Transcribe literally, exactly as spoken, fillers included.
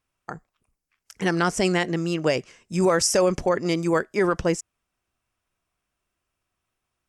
And I'm not saying that in a mean way. You are so important and you are irreplaceable.